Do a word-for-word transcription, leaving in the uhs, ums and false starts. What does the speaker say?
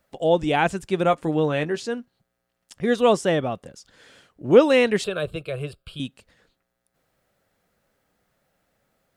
all the assets given up for Will Anderson. Here's what I'll say about this. Will Anderson, I think at his peak,